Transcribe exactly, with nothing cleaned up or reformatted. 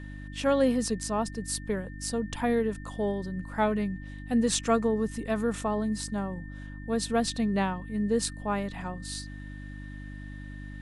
Surely his exhausted spirit, so tired of cold and crowding and the struggle with the ever-falling snow, was resting now in this quiet house.